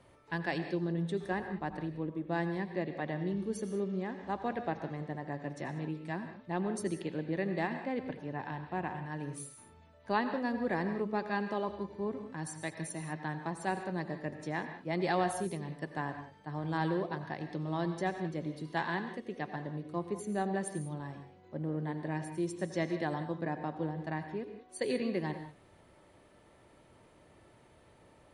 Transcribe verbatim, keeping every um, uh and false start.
Angka itu menunjukkan empat ribu lebih banyak daripada minggu sebelumnya, lapor Departemen Tenaga Kerja Amerika, namun sedikit lebih rendah dari perkiraan para analis. Klaim pengangguran merupakan tolok ukur aspek kesehatan pasar tenaga kerja yang diawasi dengan ketat. Tahun lalu, angka itu melonjak menjadi jutaan ketika pandemi covid sembilan belas dimulai. Penurunan drastis terjadi dalam beberapa bulan terakhir, seiring dengan